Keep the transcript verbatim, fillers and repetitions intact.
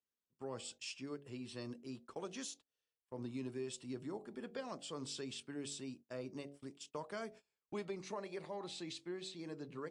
Bryce Stewart. He's an ecologist from the University of York. A bit of balance on Seaspiracy, a Netflix doco. We've been trying to get hold of Seaspiracy into the direct